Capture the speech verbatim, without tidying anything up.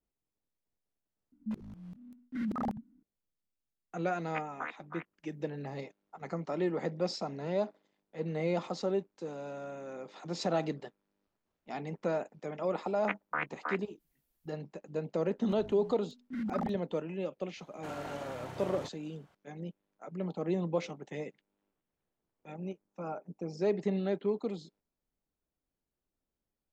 لا انا حبيت جدا النهايه. انا كان تعليقي الوحيد بس على النهايه ان هي حصلت آه، في حدث سريع جدا. يعني انت انت من اول حلقه بتحكي لي، ده انت ده انت وريتني النايت ووكرز قبل ما توريني ابطال الشخ... آه، ابطال الرئيسيين، فاهمني؟ قبل ما توريني البشر بتهيألي، فاهمني؟ فانت ازاي بتنهي النايت ووكرز؟